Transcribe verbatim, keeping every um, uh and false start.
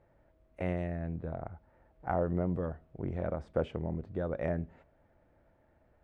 And uh, I remember we had a special moment together. And